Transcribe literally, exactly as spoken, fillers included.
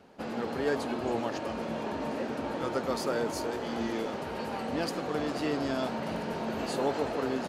Мероприятий любого масштаба. Это касается и места проведения, сроков проведения.